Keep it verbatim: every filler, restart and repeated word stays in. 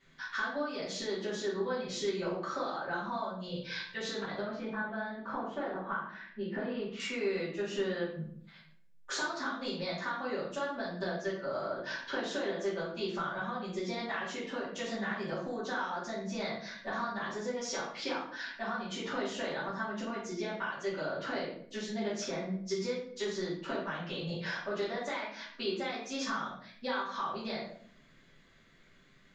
韩国也是，就是如果你是游客，然后你就是买东西他们扣税的话，你可以去就是商场里面，它会有专门的这个退税的这个地方，然后你直接拿去退，就是拿你的护照、证件，然后拿着这个小票，然后你去退税，然后他们就会直接把这个退，就是那个钱直接就是退还给你。我觉得在比在机场要好一点。